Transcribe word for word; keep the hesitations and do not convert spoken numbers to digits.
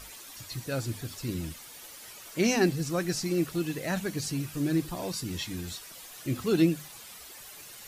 to two thousand fifteen. And his legacy included advocacy for many policy issues, including